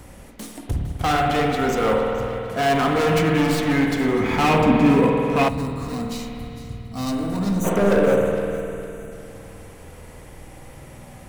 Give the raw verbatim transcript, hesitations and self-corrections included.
Hi, I'm James Rizzo, and I'm going to introduce you to how to do a proper crunch. Uh, what we're going to start with